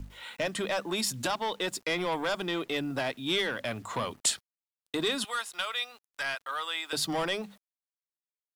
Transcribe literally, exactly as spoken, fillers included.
and to at least double its annual revenue in that year, end quote. It is worth noting that early this morning,